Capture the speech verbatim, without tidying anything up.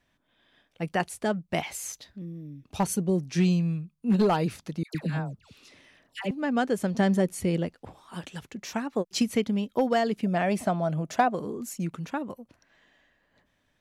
Like, that's the best mm. possible dream life that you can have. Even my mother, sometimes I'd say like, oh, I'd love to travel. She'd say to me, oh, well, if you marry someone who travels, you can travel.